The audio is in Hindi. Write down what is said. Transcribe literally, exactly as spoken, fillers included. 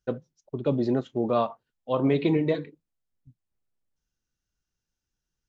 जब खुद का बिजनेस होगा और मेक इन इंडिया